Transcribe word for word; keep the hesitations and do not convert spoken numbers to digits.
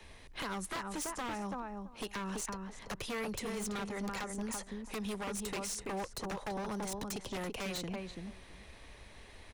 "How's that for style?" he asked, appearing to his mother and cousins, whom he was to escort to the hall on this particular occasion.